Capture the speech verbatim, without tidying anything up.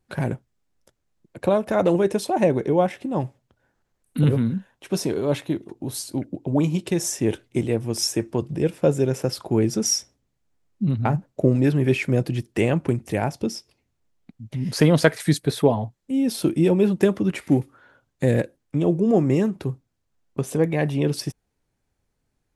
Cara, é claro que cada um vai ter sua régua. Eu acho que não, entendeu? Uhum. Tipo assim, eu acho que o, o, o enriquecer, ele é você poder fazer essas coisas, tá? Uhum. Com o mesmo investimento de tempo, entre aspas. Uhum. Sem um sacrifício pessoal. Isso, e ao mesmo tempo do tipo, é, em algum momento, você vai ganhar dinheiro